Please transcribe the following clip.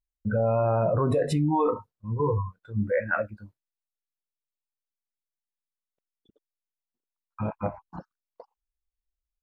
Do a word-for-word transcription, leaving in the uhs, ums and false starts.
nggak rujak cingur, oh itu nggak enak lagi tuh. Ah,